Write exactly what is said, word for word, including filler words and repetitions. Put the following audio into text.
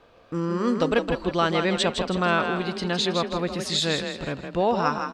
Mm, dobre pochudlá, neviem čo, a potom ma uvidíte naživo a poviete si, že pre Boha,